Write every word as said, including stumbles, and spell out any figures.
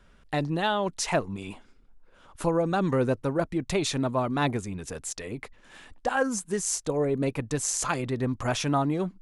And now tell me, for remember that the reputation of our magazine is at stake, does this story make a decided impression on you?